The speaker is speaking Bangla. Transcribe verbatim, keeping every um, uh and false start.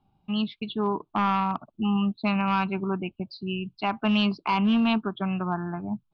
জাপানিজ কিছু আহ সিনেমা যেগুলো দেখেছি, জাপানিজ অ্যানিমে প্রচন্ড ভালো লাগে।